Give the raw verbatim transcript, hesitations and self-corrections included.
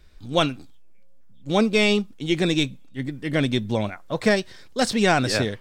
one one game and you're gonna get you're they're gonna get blown out. Okay, let's be honest yeah. here.